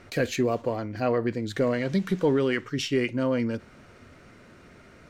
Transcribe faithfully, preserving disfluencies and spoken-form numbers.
catch you up on how everything's going. I think people really appreciate knowing that